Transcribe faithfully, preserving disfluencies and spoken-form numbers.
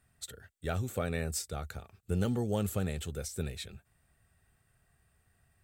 yahoo finance dot com, the number one financial destination.